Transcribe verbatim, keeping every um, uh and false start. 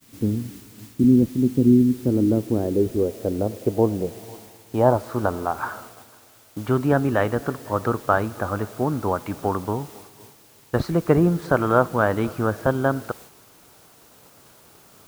তিনি রাসূল করিম সাল্লাল্লাহু আলাইহি ওয়াসাল্লামকে বললেন, ইয়া রাসূলাল্লাহ, যদি আমি লাইলাতুল কদর পাই তাহলে কোন দোয়াটি পড়ব? রাসূল করিম সাল্লাল্লাহু আলাইহি ওয়াসাল্লাম